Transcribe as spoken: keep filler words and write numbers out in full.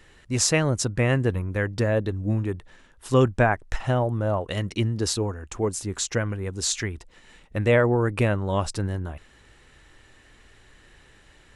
The assailants, abandoning their dead and wounded, flowed back pell-mell and in disorder towards the extremity of the street, and there were again lost in the night.